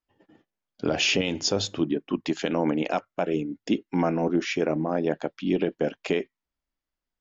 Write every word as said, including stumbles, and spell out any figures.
La scienza studia tutti i fenomeni apparenti ma non riuscirà mai a capire perché.